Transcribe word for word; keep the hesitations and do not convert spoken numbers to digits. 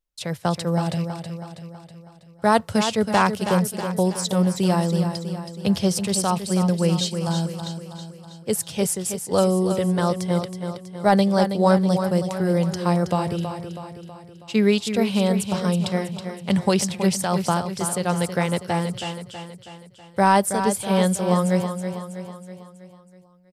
felt erotic. Brad pushed her back against the cold stone of the island and kissed her softly in the way she loved. His kisses flowed and melted, running like warm liquid through her entire body. She reached her hands behind her and hoisted herself up to sit on the granite bench. Brad slid his hands along her